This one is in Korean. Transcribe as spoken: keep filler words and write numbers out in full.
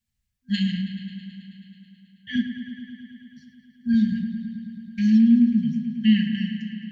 네. 음. 음. 음음.